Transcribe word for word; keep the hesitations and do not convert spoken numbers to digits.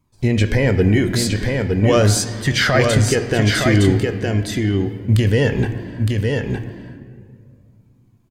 in Japan, the nukes, in Japan, the nukes was to try was to get them to, try to, to get them to give in, give in.